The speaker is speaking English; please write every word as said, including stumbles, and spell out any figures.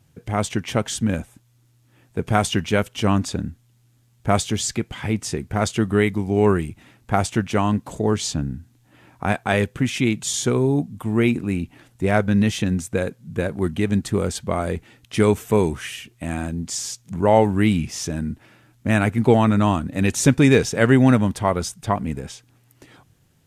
Pastor Chuck Smith, that Pastor Jeff Johnson, Pastor Skip Heitzig, Pastor Greg Laurie, Pastor John Corson. I, I appreciate so greatly the admonitions that, that were given to us by Joe Foch and Raul Reese, and man, I can go on and on. And it's simply this. Every one of them taught us, taught me this.